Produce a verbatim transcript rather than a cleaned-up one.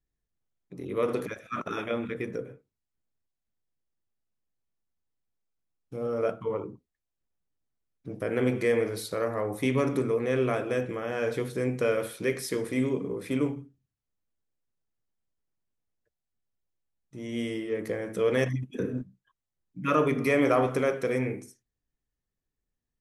دي برضه كانت حلقة جامدة جدا. آه لا هو البرنامج جامد الصراحة، وفي برضه الأغنية اللي علقت معايا، شفت أنت فليكس وفيجو وفيلو؟ دي كانت أغنية دي ضربت جامد، عاوز طلعت ترند.